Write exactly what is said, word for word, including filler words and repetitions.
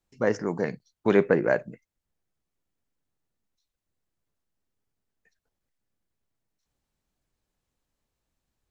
बाईस लोग हैं पूरे परिवार में।